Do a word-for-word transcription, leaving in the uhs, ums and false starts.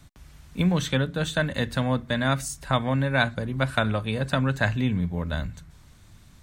این مشکلات داشتن اعتماد به نفس، توان رهبری و خلاقیتم را تحلیل می بردند.